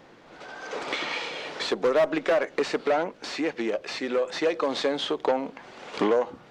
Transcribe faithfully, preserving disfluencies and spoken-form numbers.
Se podrá aplicar ese plan si, es vía, si, lo, si hay consenso con los